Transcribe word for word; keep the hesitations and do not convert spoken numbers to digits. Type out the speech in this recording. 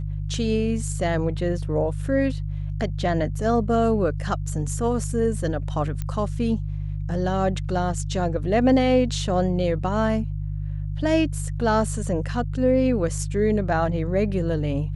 cheese, sandwiches, raw fruit. At Janet's elbow were cups and saucers and a pot of coffee. A large glass jug of lemonade shone nearby. Plates, glasses, and cutlery were strewn about irregularly,